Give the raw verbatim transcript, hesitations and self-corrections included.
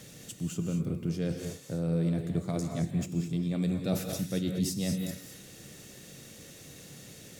způsobem, protože uh, jinak dochází k nějakému zpoždění a minuta v případě tísně